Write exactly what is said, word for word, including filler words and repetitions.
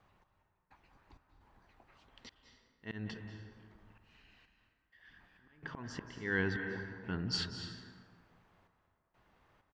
And the main concept here is what happens